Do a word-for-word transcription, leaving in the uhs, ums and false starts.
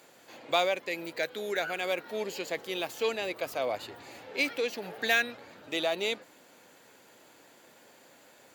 Va a haber tecnicaturas, van a haber cursos aquí en la zona de Casaballe. Esto es un plan de la A N E P